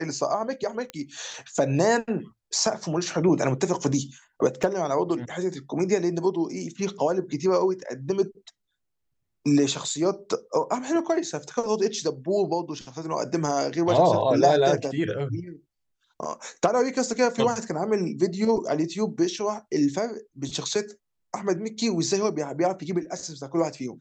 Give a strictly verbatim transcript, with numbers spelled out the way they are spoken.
اللي صح اه ميكي ميكي فنان سقفه ملوش حدود. انا متفق في دي. بتكلم على برضه حته الكوميديا لان برضه ايه في قوالب كتيره قوي اتقدمت لشخصيات اهم حلو كويس. افتكر برضه اتش دبور برضه شخصيات انه قدمها غير واحد شخصيات اه لا كلها لا كتير قوي. اه تعالى اوريك قصه كده. في واحد كان عامل فيديو على اليوتيوب بيشرح الفرق بين شخصيه احمد مكي وازاي هو بيع- بيعرف يجيب الاسس بتاع كل واحد فيهم.